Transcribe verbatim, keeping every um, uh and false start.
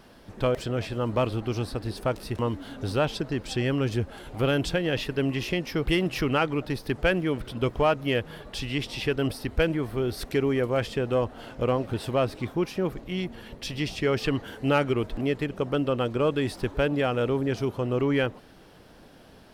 To przynosi nam bardzo dużo satysfakcji. Mam zaszczyt i przyjemność wręczenia siedemdziesięciu pięciu nagród i stypendiów. Dokładnie trzydzieści siedem stypendiów skieruję właśnie do rąk suwalskich uczniów i trzydzieści osiem nagród. Nie tylko będą nagrody i stypendia, ale również uhonoruję